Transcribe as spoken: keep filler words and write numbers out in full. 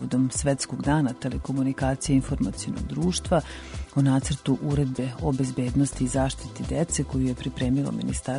Povodom Svetskog dana telekomunikacije i informacionog društva o nacrtu uredbe o bezbednosti i zaštiti dece koju je pripremilo Ministarstvo